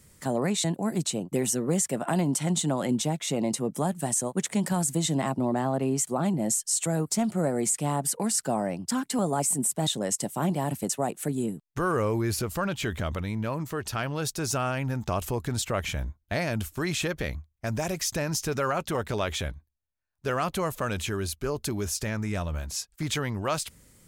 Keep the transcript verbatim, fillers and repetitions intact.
coloration, or itching. There's the risk of unintentional injection into a blood vessel, which can cause vision abnormalities, blindness, stroke, temporary scabs, or scarring. Talk to a licensed specialist to find out if it's right for you. Burrow is a furniture company known for timeless design and thoughtful construction, and free shipping, and that extends to their outdoor collection. Their outdoor furniture is built to withstand the elements, featuring rust